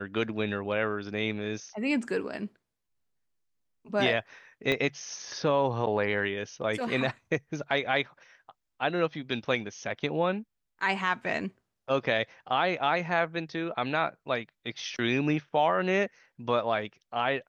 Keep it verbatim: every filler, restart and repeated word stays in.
or Goodwin or whatever his name is. I think it's Goodwin. But yeah, it, it's so hilarious. Like, so and I, I, I don't know if you've been playing the second one. I have been. Okay, I I have been too. I'm not like extremely far in it, but like I